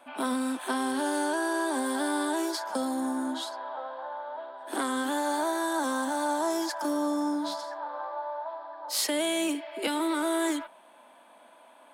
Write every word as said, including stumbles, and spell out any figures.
My eyes closed, eyes closed. Say you're mine.